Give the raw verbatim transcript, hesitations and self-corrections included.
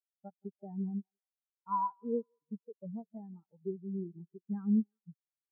particolárně a i když se tohle téma objevují na sociálních sítích,